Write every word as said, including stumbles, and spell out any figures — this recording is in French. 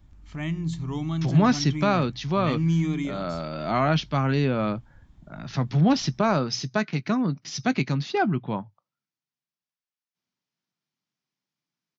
Pour moi, c'est pas, tu vois, euh, alors là, je parlais, euh, enfin, pour moi, c'est pas, c'est pas quelqu'un, c'est pas quelqu'un de fiable, quoi.